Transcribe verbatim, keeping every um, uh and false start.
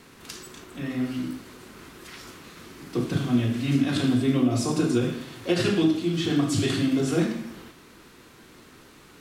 טוב, תכף אני אדגים איך הם הבינו לעשות את זה. איך הם בודקים שהם מצליחים בזה?